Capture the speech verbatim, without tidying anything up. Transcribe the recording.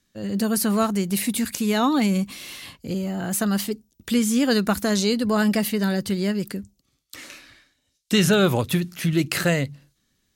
de recevoir des, des futurs clients et, et euh, ça m'a fait plaisir de partager, de boire un café dans l'atelier avec eux. Tes œuvres, tu, tu les crées